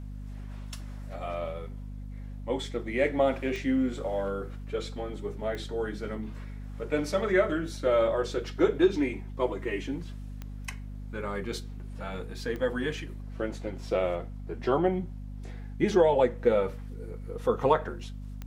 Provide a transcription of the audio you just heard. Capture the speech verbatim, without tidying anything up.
Uh, most of the Egmont issues are just ones with my stories in them, but then some of the others uh, are such good Disney publications that I just uh, save every issue. For instance, uh, the German, these are all like uh, for collectors.